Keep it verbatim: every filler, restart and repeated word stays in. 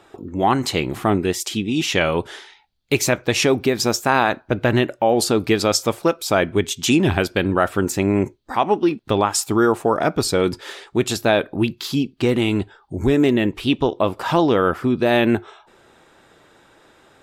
wanting from this T V show. Except the show gives us that, but then it also gives us the flip side, which Gina has been referencing probably the last three or four episodes, which is that we keep getting women and people of color who then